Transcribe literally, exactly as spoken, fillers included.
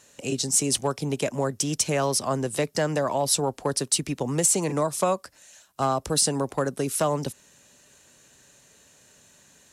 Agency is working to get more details on the victim. There are also reports of two people missing in Norfolk. A person reportedly fell into